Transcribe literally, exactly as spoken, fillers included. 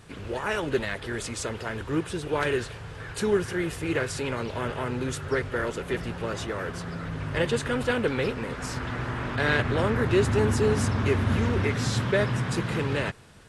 wild inaccuracy sometimes. Groups as wide as two or three feet I've seen on, on, on loose break barrels at fifty plus yards. And it just comes down to maintenance. At longer distances, if you expect to connect